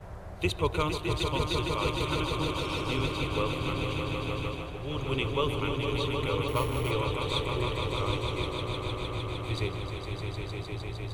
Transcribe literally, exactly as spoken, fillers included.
This podcast is sponsored by Continuity Wealth Management, award-winning wealth managers who go above and beyond to support society. Visit